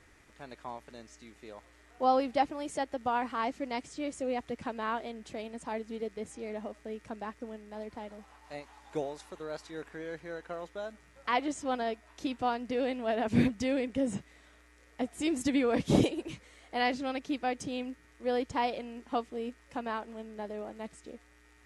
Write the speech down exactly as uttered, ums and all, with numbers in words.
What kind of confidence do you feel? Well, we've definitely set the bar high for next year, so we have to come out and train as hard as we did this year to hopefully come back and win another title. Any goals for the rest of your career here at Carlsbad? I just want to keep on doing whatever I'm doing because it seems to be working. And I just want to keep our team really tight and hopefully come out and win another one next year.